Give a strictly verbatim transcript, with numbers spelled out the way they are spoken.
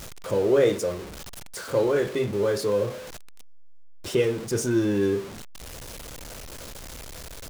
口味总口味并不会说偏就是